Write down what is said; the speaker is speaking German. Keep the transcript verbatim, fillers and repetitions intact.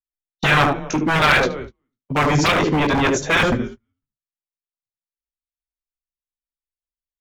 Ja, tut mir leid. Aber wie soll ich mir denn jetzt helfen?